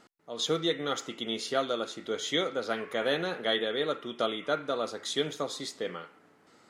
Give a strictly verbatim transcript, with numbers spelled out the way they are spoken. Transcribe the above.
El seu diagnòstic inicial de la situació desencadena gairebé la totalitat de les accions del sistema.